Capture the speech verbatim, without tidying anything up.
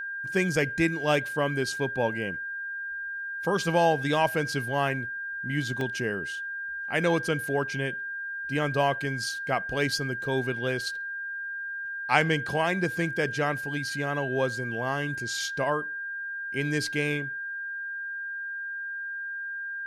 things I didn't like from this football game. First of all, the offensive line musical chairs. I know it's unfortunate. Deion Dawkins got placed on the COVID list. I'm inclined to think that John Feliciano was in line to start in this game.